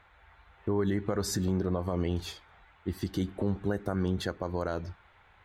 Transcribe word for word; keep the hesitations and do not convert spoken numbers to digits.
Eu olhei para o cilindro novamente e fiquei completamente apavorado.